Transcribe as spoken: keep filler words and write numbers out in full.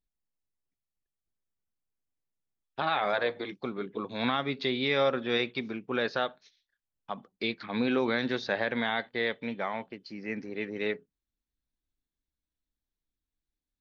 हाँ, अरे बिल्कुल बिल्कुल होना भी चाहिए। और जो है कि बिल्कुल ऐसा, अब एक हम ही लोग हैं जो शहर में आके अपनी गांव की चीजें धीरे धीरे।